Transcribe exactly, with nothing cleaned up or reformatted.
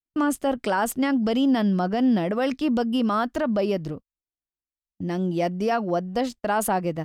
Master ಕ್ಲಾಸ್ನ್ಯಾಗ್ ಬರೀ ನನ್ ಮಗನ್ ನಡವಳ್ಕಿ ಬಗ್ಗೆ ಮಾತ್ರ ಬೈಯದ್ರು, ನಂಗ್ ಯದ್ಯಾಗ್ ಒದ್ದಷ್ಟ್ ತ್ರಾಸ್ ಆಗ್ಯಾದ.